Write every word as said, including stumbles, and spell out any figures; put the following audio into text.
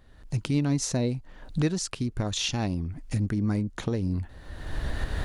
Again I say, let us keep our shame and be made clean.